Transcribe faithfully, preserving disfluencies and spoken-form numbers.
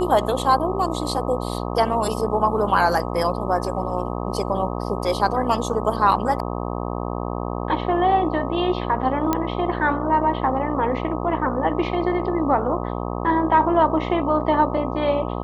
হয়তো সাধারণ মানুষের সাথে কেন এই যে বোমাগুলো মারা লাগবে, অথবা যে কোনো যে কোনো ক্ষেত্রে সাধারণ মানুষের উপর হামলা। আসলে যদি সাধারণ মানুষের হামলা বা সাধারণ মানুষের উপর হামলার বিষয়ে যদি তুমি বলো, আহ, তাহলে অবশ্যই বলতে হবে যে